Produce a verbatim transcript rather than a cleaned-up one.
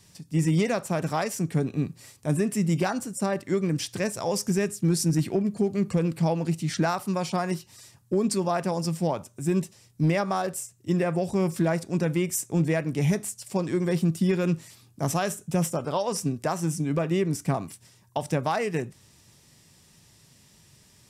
die sie jederzeit reißen könnten, dann sind sie die ganze Zeit irgendeinem Stress ausgesetzt, müssen sich umgucken, können kaum richtig schlafen wahrscheinlich und so weiter und so fort. Sind mehrmals in der Woche vielleicht unterwegs und werden gehetzt von irgendwelchen Tieren. Das heißt, das da draußen, das ist ein Überlebenskampf. Auf der Weide,